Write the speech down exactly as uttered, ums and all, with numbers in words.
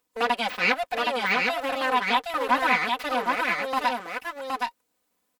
உனக்கு சாவித்திரியின் வாழ்க்கை வரலாறு கேட்கும் போது கேட்கும் போது உள்ளது உள்ளது